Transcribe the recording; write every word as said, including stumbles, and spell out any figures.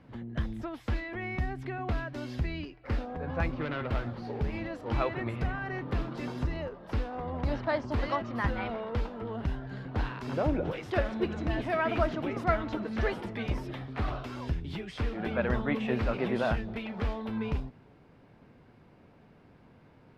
Not so serious, girl, why those feet cold? Then thank you, Enola Holmes, for helping me here. You're supposed to have forgotten that name. Enola? Don't speak to me here, otherwise you'll be thrown into the street. You look better in breeches, I'll give you that.